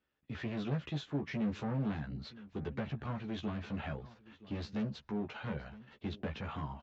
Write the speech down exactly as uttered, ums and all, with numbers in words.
If he has left his fortune in foreign lands, with the better part of his life and health, he has thence brought her, his better half.